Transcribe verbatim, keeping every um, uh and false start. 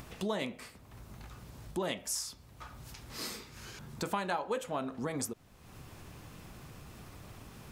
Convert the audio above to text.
blank blanks. To find out which one rings the